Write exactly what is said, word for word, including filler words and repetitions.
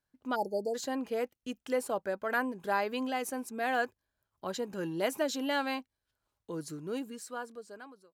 मार्गदर्शन घेत इतले सोंपेपणान ड्रायव्हिंग लायसन्स मेळत अशें धल्लेंच नाशिल्लें हावें. अजूनय विस्वास बसना म्हजो.